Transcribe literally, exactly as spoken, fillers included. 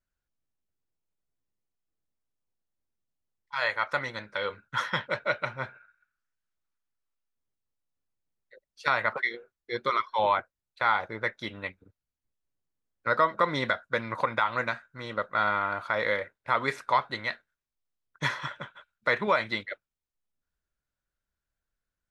ใช่ครับถ้ามีเงินเติมใช่ครับซื้อซื้อตัวละครใช่ซื้อสกินอย่างนี้แล้วก็ก็มีแบบเป็นคนดังด้วยนะมีแบบอ่าใครเอ่ยทาวิสสก็อตอย่างเงี้ยไปทั่วจริงๆครับ